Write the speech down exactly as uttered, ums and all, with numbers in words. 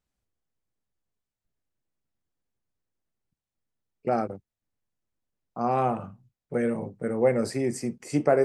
Claro. Ah, pero, pero bueno, sí, sí, sí parece